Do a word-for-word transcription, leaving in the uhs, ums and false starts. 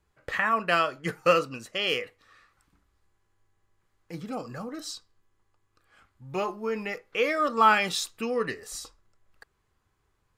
pound out your husband's head and you don't notice? But when the airline stewardess